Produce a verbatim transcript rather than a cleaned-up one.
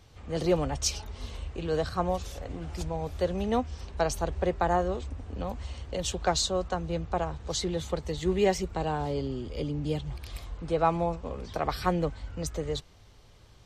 del río Monachil. Y lo dejamos en último término para estar preparados, ¿no?, en su caso también para posibles fuertes lluvias y para el, el invierno. Llevamos trabajando en este desborde.